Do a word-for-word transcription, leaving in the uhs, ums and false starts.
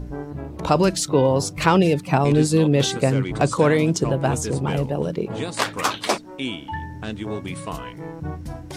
Public schools, County of Kalamazoo, Michigan, according to the best of my ability. Just press E and you will be fine.